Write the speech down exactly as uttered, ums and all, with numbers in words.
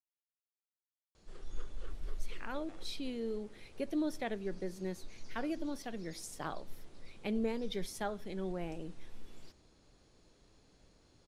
How to get the most out of your business, how to get the most out of yourself, and manage yourself in a way